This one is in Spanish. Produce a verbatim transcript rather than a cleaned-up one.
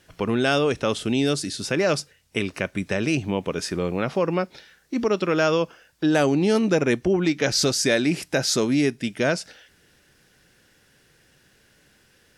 Por un lado, Estados Unidos y sus aliados, el capitalismo, por decirlo de alguna forma, y por otro lado, la Unión de Repúblicas Socialistas Soviéticas,